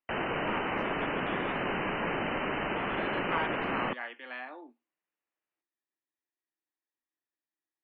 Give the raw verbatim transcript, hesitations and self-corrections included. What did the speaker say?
กลายเป็นข่าวใหญ่ไปแล้ว